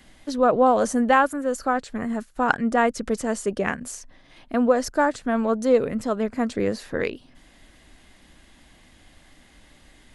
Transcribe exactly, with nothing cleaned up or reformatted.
is what Wallace and thousands of Scotchmen have fought and died to protest against, and what Scotchmen will do until their country is free.